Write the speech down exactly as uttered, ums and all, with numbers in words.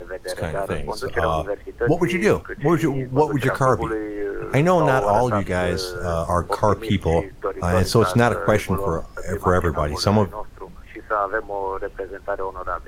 Kind of things. Uh, what would you do? What would you, what would your car be? I know not all of you guys uh, are car people, uh, and so it's not a question for for everybody. Some of